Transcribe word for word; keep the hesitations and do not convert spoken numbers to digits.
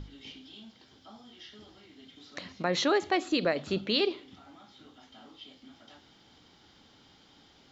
Большое спасибо. Теперь